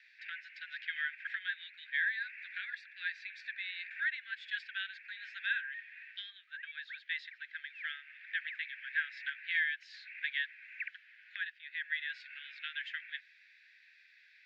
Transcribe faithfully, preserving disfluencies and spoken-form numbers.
Tons and tons of Q R. And from my local area, the power supply seems to be pretty much just about as clean as the battery. All of the noise was basically coming from everything in my house. Now here it's, I get quite a few ham radio signals and other shortwave